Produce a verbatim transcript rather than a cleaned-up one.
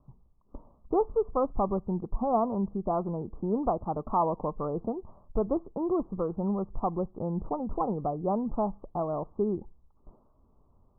This was first published in Japan in two thousand eighteen by Kadokawa Corporation, but this English version was published in twenty twenty by Yen Press, L L C.